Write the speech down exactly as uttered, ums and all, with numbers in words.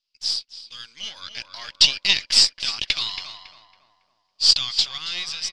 Learn more at R T X dot com. Stocks rise as